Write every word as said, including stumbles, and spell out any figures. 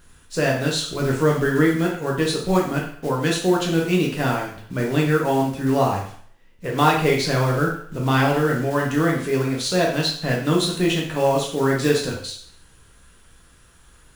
Sadness, whether from bereavement or disappointment or misfortune of any kind, may linger on through life. In my case, however, the milder and more enduring feeling of sadness had no sufficient cause for existence.